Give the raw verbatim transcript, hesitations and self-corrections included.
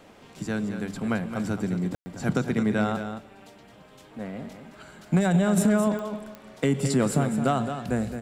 기자님들 정말 감사드립니다. 잘 부탁드립니다. 네, 네 안녕하세요. 에이티즈 여상입니다. 네.